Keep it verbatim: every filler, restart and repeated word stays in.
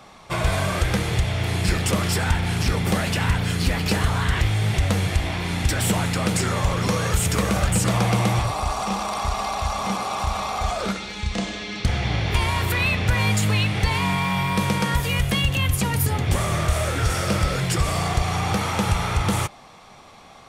You touch it, you break it, you kill it, just like a tearless cancer.